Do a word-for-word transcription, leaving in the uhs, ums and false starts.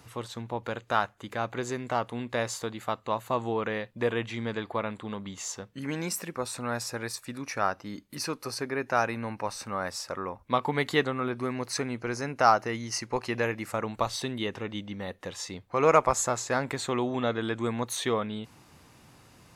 forse un po' per tattica, ha presentato un testo di fatto a favore del regime del quarantuno bis. I ministri possono essere sfiduciati, i sottosegretari non possono esserlo, ma come chiedono le due mozioni presentate, gli si può chiedere di fare un passo indietro e di dimettersi. Qualora passasse anche solo una delle due mozioni,